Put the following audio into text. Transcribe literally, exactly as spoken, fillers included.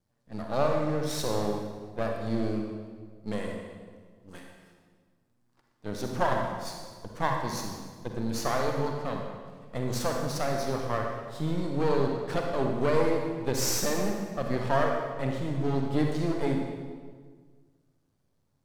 and arm your soul that you may live. There's a promise, a prophecy that the Messiah will come and will circumcise your heart. He will cut away the sin of your heart, and he will give you a